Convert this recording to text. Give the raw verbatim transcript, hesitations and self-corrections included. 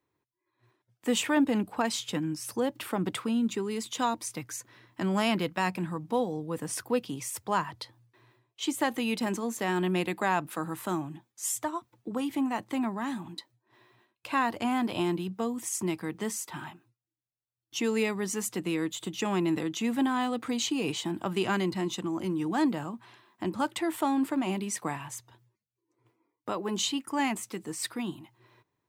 The shrimp in question slipped from between Julia's chopsticks and landed back in her bowl with a squicky splat. She set the utensils down and made a grab for her phone. Stop waving that thing around. Kat and Andy both snickered this time. Julia resisted the urge to join in their juvenile appreciation of the unintentional innuendo and plucked her phone from Andy's grasp. But when she glanced at the screen,